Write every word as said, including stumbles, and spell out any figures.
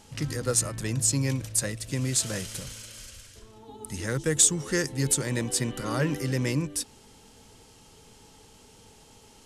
entwickelt er das Adventssingen zeitgemäß weiter. Die Herbergsuche wird zu einem zentralen Element